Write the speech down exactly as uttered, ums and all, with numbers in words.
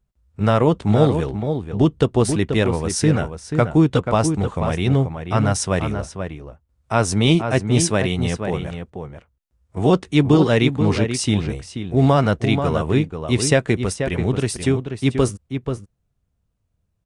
Народ молвил, молвил, будто после будто первого после сына какую-то пастму хамарину она сварила, сварила, а змей а от несварения помер. помер. Вот и был вот Арик мужик, мужик сильный, сильный, ума на три головы, головы и всякой постпремудростью, и пост...